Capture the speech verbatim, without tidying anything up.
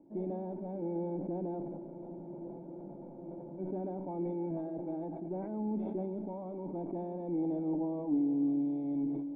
فانسلخ فانسلخ منها فأتبعه الشيطان فكان من الغاوين